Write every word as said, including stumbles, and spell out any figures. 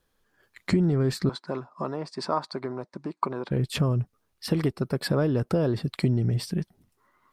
Künnivõistlustel on Eestis aastakümnete pikkune traditsioon - selgitatakse välja tõelised künnimeistrid.